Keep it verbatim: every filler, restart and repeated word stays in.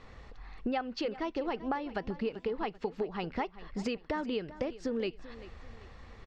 Nhằm triển khai kế hoạch bay và thực hiện kế hoạch phục vụ hành khách dịp cao điểm Tết Dương lịch,